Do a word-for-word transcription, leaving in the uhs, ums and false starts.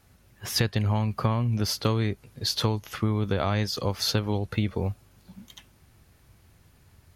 Set in Hong Kong, the story is told through the eyes of several people.